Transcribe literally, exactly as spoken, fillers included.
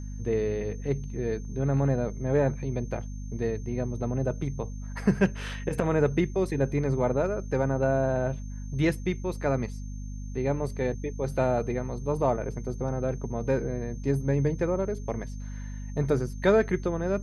de, de una moneda, me voy a inventar, de, digamos, la moneda Pipo. Esta moneda Pipo, si la tienes guardada, te van a dar diez pipos cada mes. Digamos que el pipo está, digamos, dos dólares, entonces te van a dar como de, eh, diez, veinte dólares por mes. Entonces, cada criptomoneda